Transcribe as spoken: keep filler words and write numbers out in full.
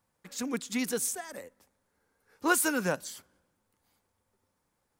in which Jesus said it. Listen to this.